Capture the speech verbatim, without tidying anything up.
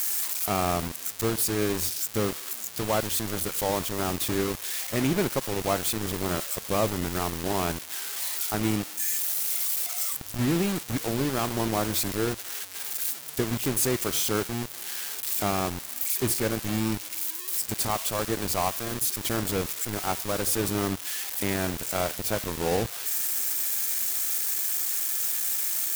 um, versus the the wide receivers that fall into round two, and even a couple of the wide receivers that went above him in round one. I mean, really, the only round one wide receiver that we can say for certain um, is going to be the top target in his offense in terms of, you know, athleticism and uh, the type of role